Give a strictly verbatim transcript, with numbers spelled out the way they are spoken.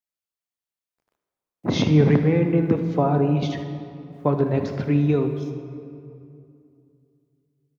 She remained in the Far East for the next three years.